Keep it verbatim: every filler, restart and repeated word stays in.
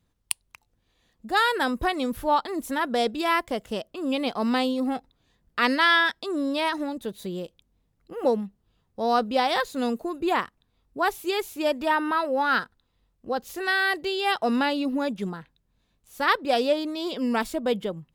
Ghana mpanimfoɔ ntena baabiara kɛkɛ nnwene ɔman yi ho anaa nnyɛ ho ntotoeɛ. Mmom, wɔwɔ beaeɛ sononko bi a wɔasiesie de ama wɔn a wɔtena de yɛ ɔman yi ho adwuma. Saa beaeɛ yi ne mmarahyɛbadwam.